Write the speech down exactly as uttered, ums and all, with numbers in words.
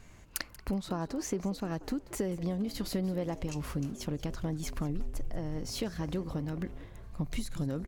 Bonsoir à tous et bonsoir à toutes. Bienvenue sur ce nouvel apérophonie sur le quatre-vingt-dix point huit euh, sur Radio Grenoble, Campus Grenoble.